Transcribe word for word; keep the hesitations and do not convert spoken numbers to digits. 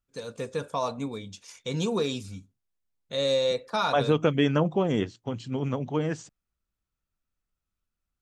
até ter falado New Age. É New Wave. É, Mas cara, eu também não conheço, continuo não conhecendo.